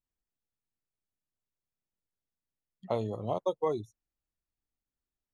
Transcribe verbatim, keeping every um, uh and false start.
ايوه، لا ده كويس.